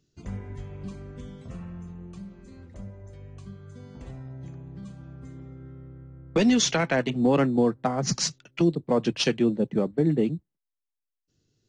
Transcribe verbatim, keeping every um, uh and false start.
When you start adding more and more tasks to the project schedule that you are building,